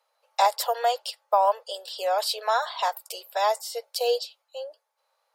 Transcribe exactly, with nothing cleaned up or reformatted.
Atomic bomb in Hiroshima have devastating